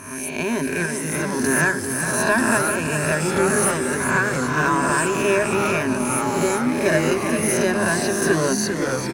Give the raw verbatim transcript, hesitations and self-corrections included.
and irresistible desserts. Start by taking thirty days at a time, all body, hair, and then get a fifteen cent bunch of tulips.